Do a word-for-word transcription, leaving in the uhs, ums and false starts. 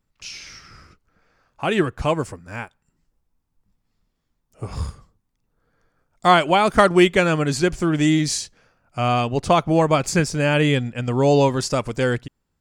How do you recover from that? Ugh. All right, Wild Card Weekend. I'm going to zip through these. Uh, we'll talk more about Cincinnati and, and the rollover stuff with Eric